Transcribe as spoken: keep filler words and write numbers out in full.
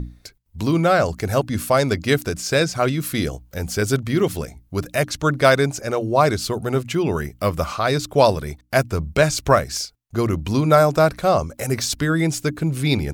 Blue Nile can help you find the gift that says how you feel and says it beautifully, with expert guidance and a wide assortment of jewelry of the highest quality at the best price. Go to Blue Nile dot com and experience the convenience